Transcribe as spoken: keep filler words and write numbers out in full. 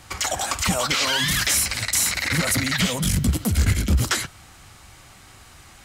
Count me on, watch me go.